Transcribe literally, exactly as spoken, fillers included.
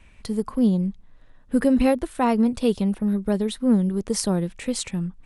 to the queen, who compared the fragment taken from her brother's wound with the sword of Tristram.